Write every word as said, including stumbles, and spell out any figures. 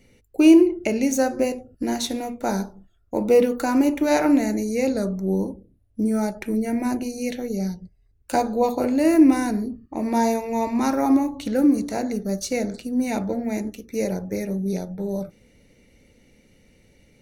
Queen Elizabeth National Park obedo ka ma itwero neno iye labwor nyo atunya ma giyito yat. Ka gwoko lee man omayo ngom ma romo kilomita alip acel ki mia abongwen ki pyera abiro wi aboro.